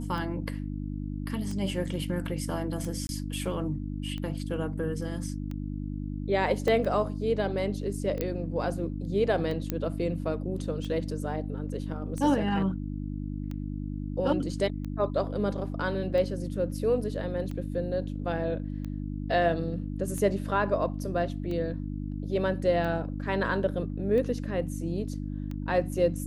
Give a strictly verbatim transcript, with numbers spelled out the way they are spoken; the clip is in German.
Anfang kann es nicht wirklich möglich sein, dass es schon schlecht oder böse ist. Ja, ich denke auch, jeder Mensch ist ja irgendwo, also jeder Mensch wird auf jeden Fall gute und schlechte Seiten an sich haben. Es Oh ist ja kein. ja. Und ich denke, es kommt auch immer darauf an, in welcher Situation sich ein Mensch befindet, weil ähm, das ist ja die Frage, ob zum Beispiel jemand, der keine andere Möglichkeit sieht, als jetzt